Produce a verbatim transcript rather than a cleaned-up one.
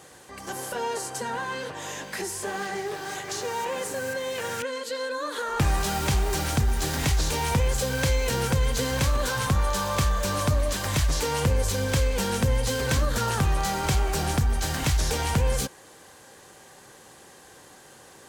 The first time, 'cause I'm chasing the original high, chasing the original high, chasing the original high, chasing.